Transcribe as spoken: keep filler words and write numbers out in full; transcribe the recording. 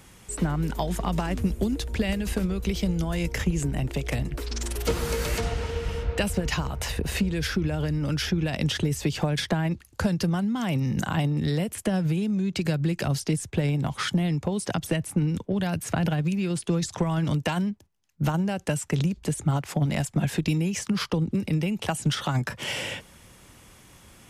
Maßnahmen aufarbeiten und Pläne für mögliche neue Krisen entwickeln. Das wird hart für viele Schülerinnen und Schüler in Schleswig-Holstein, könnte man meinen. Ein letzter wehmütiger Blick aufs Display, noch schnell einen Post absetzen oder zwei, drei Videos durchscrollen und dann wandert das geliebte Smartphone erstmal für die nächsten Stunden in den Klassenschrank.